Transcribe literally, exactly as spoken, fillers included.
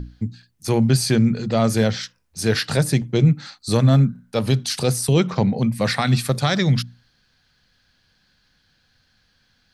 so ein bisschen da sehr, sehr stressig bin, sondern da wird Stress zurückkommen und wahrscheinlich Verteidigung.